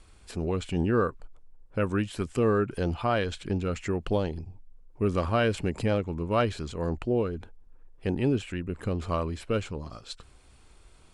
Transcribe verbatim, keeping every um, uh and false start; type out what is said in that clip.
in Western Europe have reached the third and highest industrial plane, where the highest mechanical devices are employed and industry becomes highly specialized.